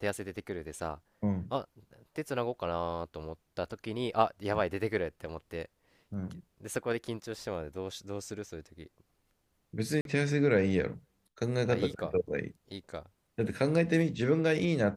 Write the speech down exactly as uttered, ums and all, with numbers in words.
手汗出てくるでさ、うん、あ、手つなごうかなと思った時に、あ、やばい、出てくるって思って、うん。で、そこで緊張してまでどうし、どうするそういう時。別に手汗ぐらいいいやろ。考えあ、方変えいいか。た方がいい。いいか。だって考えてみ、自分がいいなっ